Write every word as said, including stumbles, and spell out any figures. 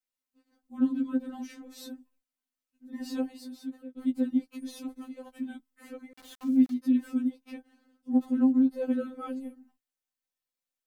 Au lendemain de l'Anschluss, les services secrets britanniques surveillèrent une curieuse comédie téléphonique entre l'Angleterre et l'Allemagne.